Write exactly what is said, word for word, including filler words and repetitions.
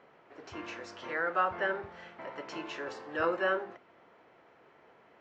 The teachers care about them, that the teachers know them.